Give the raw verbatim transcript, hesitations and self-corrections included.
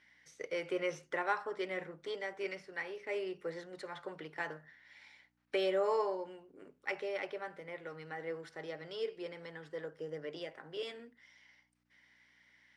Eh, tienes trabajo, tienes rutina, tienes una hija y pues es mucho más complicado. Pero mm, hay que, hay que mantenerlo. Mi madre gustaría venir, viene menos de lo que debería también.